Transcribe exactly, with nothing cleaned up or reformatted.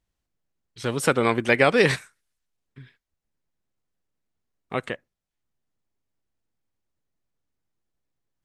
J'avoue, ça donne envie de la garder. Ok.